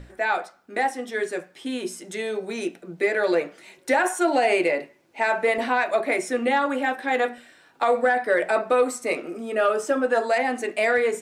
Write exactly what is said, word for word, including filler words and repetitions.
Without messengers of peace do weep bitterly. Desolated have been high. Okay, so now we have kind of a record, a boasting, you know, some of the lands and areas